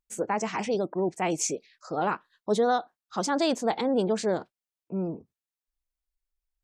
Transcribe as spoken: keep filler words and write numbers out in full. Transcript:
次大家还是一个 group 在一起和了。我觉得好像这一次的 ending 就是，嗯，